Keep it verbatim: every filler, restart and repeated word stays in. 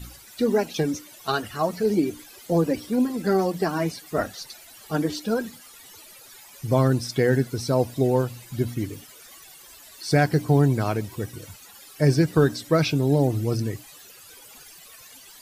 Directions on how to leave, or the human girl dies first. Understood? Barnes stared at the cell floor, defeated. Saccacorn nodded quickly, as if her expression alone wasn't enough.